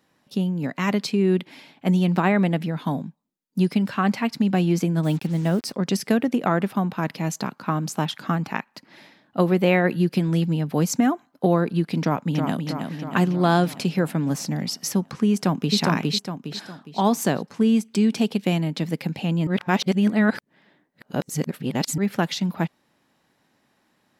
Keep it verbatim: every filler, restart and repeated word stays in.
your attitude, and the environment of your home. You can contact me by using the link in the notes or just go to the art of home podcast dot com slash contact. Over there, you can leave me a voicemail or you can drop me drop a note. Me a note. I love to hear from listeners, so please don't be shy. Don't be, don't be, don't be shy. Also, please do take advantage of the companion reflection question.